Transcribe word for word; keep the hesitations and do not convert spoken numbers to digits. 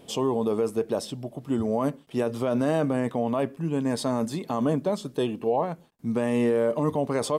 Sûr, on devait se déplacer beaucoup plus loin. Puis advenant ben, qu'on ait plus d'un incendie, en même temps sur le territoire, ben, euh, un compresseur